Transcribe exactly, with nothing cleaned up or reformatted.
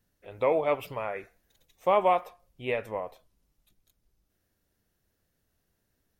En do helpest my: foar wat heart wat.